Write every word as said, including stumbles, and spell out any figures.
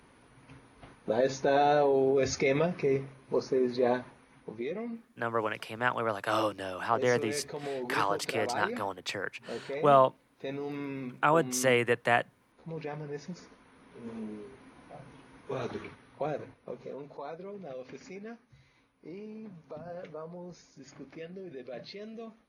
Lá está o esquema que vocês já ouviram. Remember when it came out, we were like, oh no, how dare these college kids not going to church? Okay. Well, um, I would um, say that that... Como llaman esos? Um, quadro. Quadro, ok. Un cuadro na oficina y va, vamos discutiendo y debatiendo